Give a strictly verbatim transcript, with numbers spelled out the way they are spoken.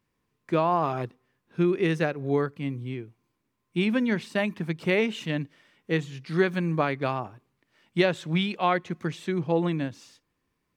God who is at work in you. Even your sanctification is driven by God. Yes, we are to pursue holiness.